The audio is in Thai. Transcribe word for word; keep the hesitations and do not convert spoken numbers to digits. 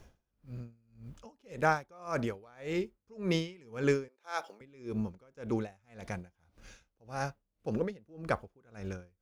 อืมโอเคได้ก็เดี๋ยวไว้พรุ่งนี้หรือว่าลืนถ้าผมไม่ลืมผมก็จะดูแลให้แล้วกันนะครับเพราะว่าผมก็ไม่เห็นผู้กำกับเขาพูดอะไรเลย